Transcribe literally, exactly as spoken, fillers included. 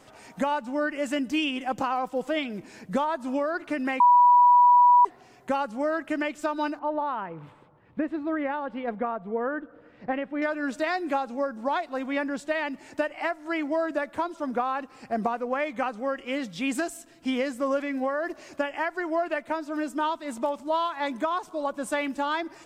God's word is indeed a powerful thing. God's word can make God's word can make someone alive. This is the reality of God's word. And if we understand God's word rightly, we understand that every word that comes from God, and by the way, God's word is Jesus. He is the living word. That every word that comes from his mouth is both law and gospel at the same time.